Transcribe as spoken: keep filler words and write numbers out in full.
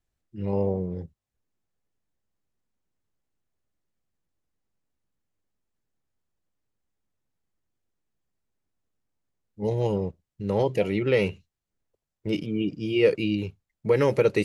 No, no, no, terrible. Y, y, y, y, bueno, pero te